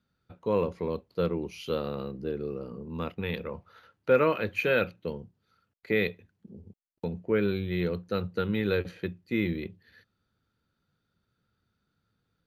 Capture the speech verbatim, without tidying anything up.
con la flotta russa del Mar Nero. Però è certo che con quegli ottantamila effettivi